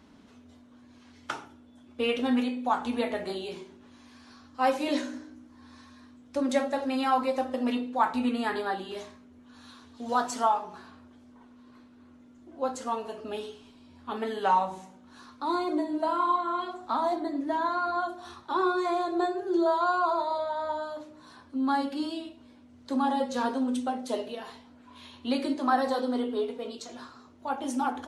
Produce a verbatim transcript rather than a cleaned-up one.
पेट में मेरी पॉटी भी अटक गई है। आई फील तुम जब तक नहीं आओगे तब तक मेरी पॉटी भी नहीं आने वाली है। What's wrong? What's wrong with me? I'm in love. I'm in love. I'm in love. I am in love. Mikey, तुम्हारा जादू मुझ पर चल गया है, लेकिन तुम्हारा जादू मेरे पेट पे नहीं चला। What is not